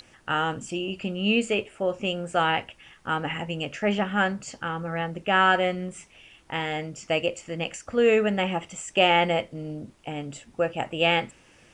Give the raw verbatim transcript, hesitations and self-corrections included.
Um, so you can use it for things like um, having a treasure hunt um, around the gardens, and they get to the next clue and they have to scan it and, and work out the answer.